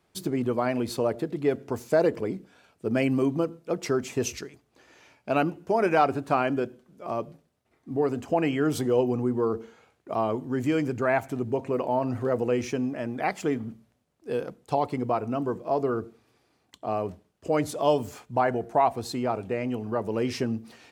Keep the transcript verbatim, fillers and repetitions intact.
to be divinely selected to give prophetically the main movement of church history. And I pointed out at the time that uh, more than twenty years ago, when we were uh, reviewing the draft of the booklet on Revelation and actually uh, talking about a number of other uh, points of Bible prophecy out of Daniel and Revelation,